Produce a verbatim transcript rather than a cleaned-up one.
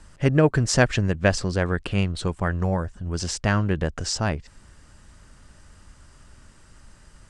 had no conception that vessels ever came so far north and was astounded at the sight.